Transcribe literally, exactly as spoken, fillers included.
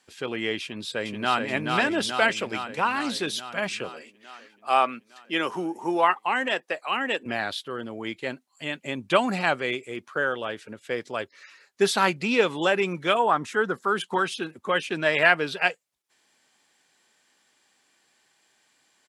affiliation, say none, and men especially, guys especially, um, you know, who who are aren't at the aren't at mass during the week and and and don't have a a prayer life and a faith life. This idea of letting go, I'm sure the first question question they have is, I,